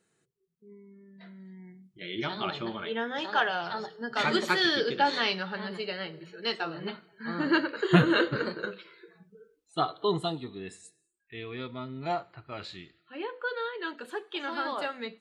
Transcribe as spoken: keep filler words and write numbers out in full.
いや、いらんからしょうがない。いらないから、なんか、打つ、打たないの話じゃないんですよね、多分ね。さあ、トンさんきょくです。えー、親番が高橋。早くない？なんかさっきのハンちゃんめっ